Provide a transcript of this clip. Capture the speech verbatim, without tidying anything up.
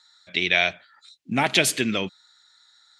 data, not just in the